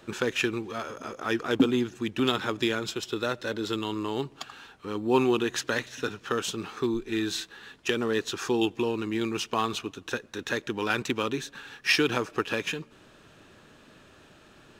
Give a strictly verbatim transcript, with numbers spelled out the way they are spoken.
infection, I, I believe we do not have the answers to that. That is an unknown. Uh, one would expect that a person who is generates a full-blown immune response with det detectable antibodies should have protection.